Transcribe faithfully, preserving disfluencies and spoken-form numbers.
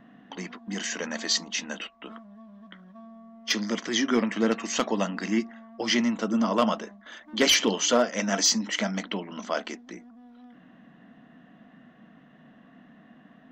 Clip bir süre nefesini içinde tuttu. Çıldırtıcı görüntülere tutsak olan Glee, ojenin tadını alamadı. Geç de olsa enerjisinin tükenmekte olduğunu fark etti.